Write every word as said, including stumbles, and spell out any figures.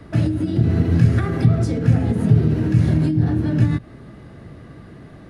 Crazy, I got you crazy. You love a man.